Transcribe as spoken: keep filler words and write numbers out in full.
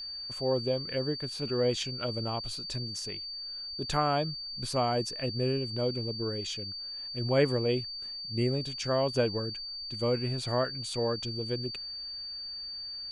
for them every consideration of an opposite tendency. The time, besides, admitted of no deliberation, and Waverley, kneeling to Charles Edward, devoted his heart and sword to the vindication